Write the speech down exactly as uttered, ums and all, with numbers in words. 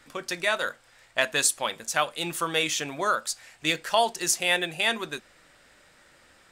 put together at this point. That's how information works. The occult is hand in hand with it.